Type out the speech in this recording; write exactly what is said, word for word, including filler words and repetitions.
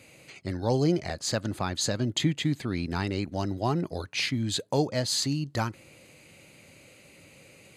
Enrolling at seven five seven, two two three, nine eight one one or choose O S C dot com.